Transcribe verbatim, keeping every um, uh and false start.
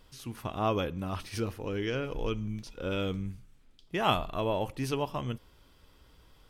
zu verarbeiten nach dieser Folge. Und ähm, ja, aber auch diese Woche haben wir